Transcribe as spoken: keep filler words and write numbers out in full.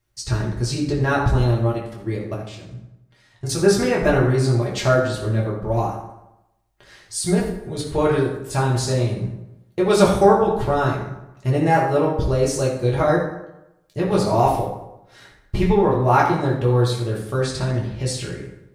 this time because he did not plan on running for re-election. And so this may have been a reason why charges were never brought. Smith was quoted at the time saying, "It was a horrible crime, and in that little place like Goodhart, it was awful. People were locking their doors for their first time in history.